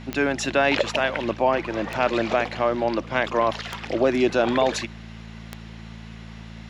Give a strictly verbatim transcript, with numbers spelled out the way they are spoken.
I'm doing today, just out on the bike and then paddling back home on the Packraft, or whether you're doing multi